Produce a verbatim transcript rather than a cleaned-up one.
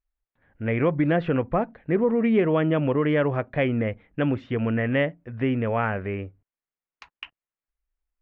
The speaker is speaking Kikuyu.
Nairobi National Park nĩruo rũriĩ rwa nyamũ rũrĩa rũhakaine na mũciĩ mũnene thĩinĩ wa thĩ.